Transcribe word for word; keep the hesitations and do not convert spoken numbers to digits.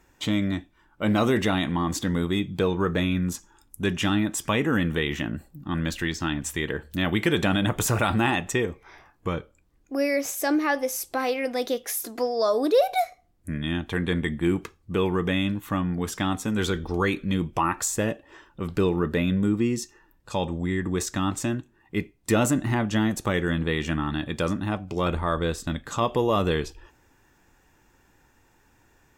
Another giant monster movie, Bill Rebane's The Giant Spider Invasion on Mystery Science Theater. Yeah, we could have done an episode on that, too. But where somehow the spider, like, exploded? Yeah, turned into goop. Bill Rebane from Wisconsin. There's a great new box set of Bill Rebane movies called Weird Wisconsin. It doesn't have Giant Spider Invasion on it. It doesn't have Blood Harvest and a couple others.